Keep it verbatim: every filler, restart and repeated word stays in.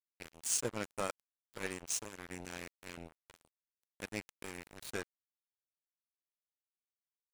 seven o'clock Friday and Saturday night, and I think they said